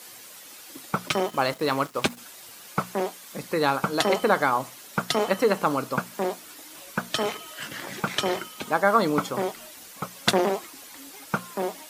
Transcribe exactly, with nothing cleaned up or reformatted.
Vale, este ya ha muerto. Este ya la, este la ha cagado. Este ya está muerto. La ha cagado y mucho.